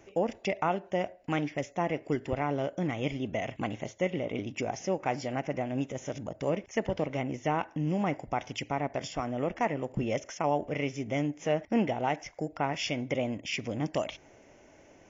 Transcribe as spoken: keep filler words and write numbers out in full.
orice altă manifestare culturală în aer liber. Manifestările religioase ocazionate de anumite sărbători se pot organiza numai cu participarea persoanelor care locuiesc sau au rezidență în Galați, Cuca, Șendren și Vânători.